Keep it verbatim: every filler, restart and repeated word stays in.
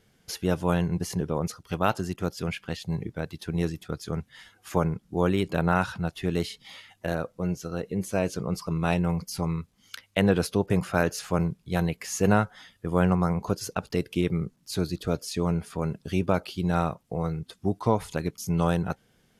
Wir wollen ein bisschen über unsere private Situation sprechen, über die Turniersituation von Wally. Danach natürlich äh, unsere Insights und unsere Meinung zum Ende des Dopingfalls von Jannik Sinner. Wir wollen nochmal ein kurzes Update geben zur Situation von Rybakina und Vukov. Da gibt es einen neuen